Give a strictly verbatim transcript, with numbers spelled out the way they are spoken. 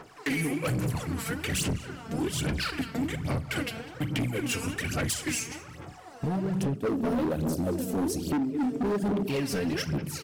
Leo einen Mann vergessen, wo er seinen Schlitten geparkt hat, mit dem er zurückgereist ist? Murmelte der Weihnachtsmann vor sich hin, während er seine Spitze